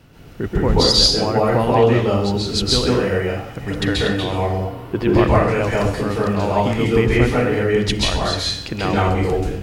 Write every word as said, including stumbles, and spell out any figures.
Reports that water quality levels in the spill area have returned to normal. The Department of Health confirmed that all Eagle Bayfront area beach parks can now be open.